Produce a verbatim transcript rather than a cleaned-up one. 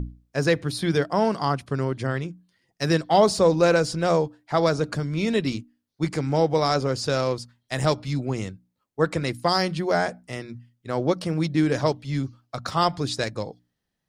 as they pursue their own entrepreneurial journey. And then also let us know how, as a community, we can mobilize ourselves and help you win. Where can they find you at? And, you know, what can we do to help you accomplish that goal?